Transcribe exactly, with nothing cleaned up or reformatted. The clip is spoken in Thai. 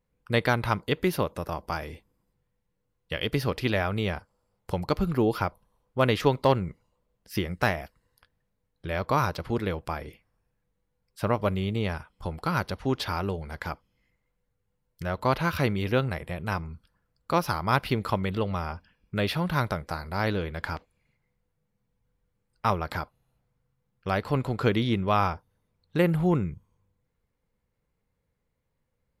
ในการทำเอพิโซดต่อๆไปอย่างเอพิโซดที่แล้วเนี่ยผมก็เพิ่งรู้ครับว่าในช่วงต้นเสียงแตกแล้วก็อาจจะพูดเร็วไปสำหรับวันนี้เนี่ยผมก็อาจจะพูดช้าลงนะครับแล้วก็ถ้าใครมีเรื่องไหนแนะนำก็สามารถพิมพ์คอมเมนต์ลงมาในช่องทางต่างๆได้เลยนะครับเอาล่ะครับหลายคนคงเคยได้ยินว่าเล่นหุ้น